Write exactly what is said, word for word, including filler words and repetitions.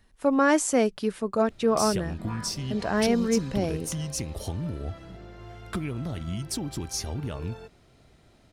For my sake you forgot your honor, and I am repaid. 激进狂魔，更让那一座座桥梁